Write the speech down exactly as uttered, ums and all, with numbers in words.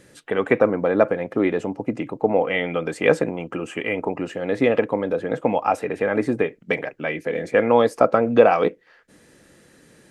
creo que también vale la pena incluir eso un poquitico como en donde decías, en, en conclusiones y en recomendaciones, como hacer ese análisis de, venga, la diferencia no está tan grave,